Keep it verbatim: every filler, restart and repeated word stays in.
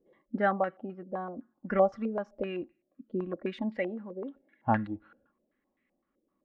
ਜਾਂ ਬਾਕੀ ਜਿੱਦਾਂ ਗਰੋਸਰੀ ਵਾਸਤੇ ਕੀ ਲੋਕੇਸ਼ਨ ਸਹੀ ਹੋਵੇ। ਹਾਂਜੀ